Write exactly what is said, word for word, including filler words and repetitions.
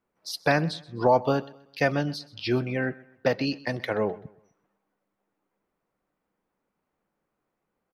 Spence, Robert, Kemmons, Junior, Betty and Carole.